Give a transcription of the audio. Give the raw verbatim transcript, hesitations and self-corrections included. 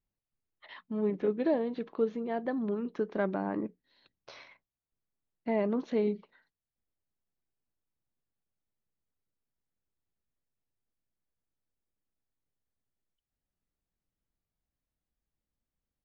Muito grande. Cozinhar dá muito trabalho. É, não sei.